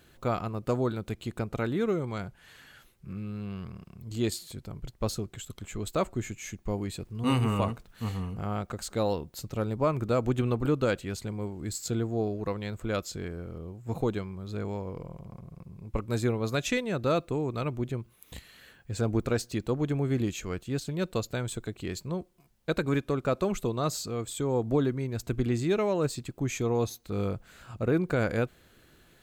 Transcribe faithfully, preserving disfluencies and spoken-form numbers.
она довольно-таки контролируемая. Есть там предпосылки, что ключевую ставку еще чуть-чуть повысят, но uh-huh, не факт. Uh-huh. А, как сказал Центральный банк, да, будем наблюдать, если мы из целевого уровня инфляции выходим за его прогнозируемого значения, да, то, наверное, будем, если она будет расти, то будем увеличивать. Если нет, то оставим все как есть. Ну, это говорит только о том, что у нас все более-менее стабилизировалось, и текущий рост рынка — это